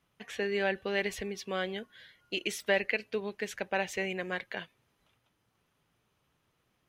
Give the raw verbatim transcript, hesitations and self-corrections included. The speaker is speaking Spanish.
Accedió al poder ese mismo año y Sverker tuvo que escapar hacia Dinamarca.